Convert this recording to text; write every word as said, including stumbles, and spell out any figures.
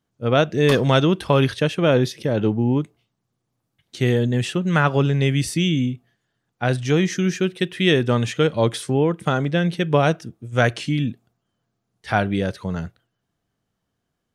و بعد اومده بود تاریخچه‌شو بررسی کرده بود که نوشته بود مقاله نویسی از جایی شروع شد که توی دانشگاه آکسفورد فهمیدن که باید وکیل تربیت کنن.